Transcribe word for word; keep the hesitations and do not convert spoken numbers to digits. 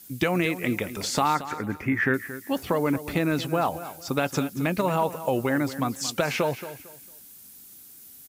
Donate and get the socks or the t-shirt. We'll throw in a pin as well. So that's a Mental Health Awareness Month special.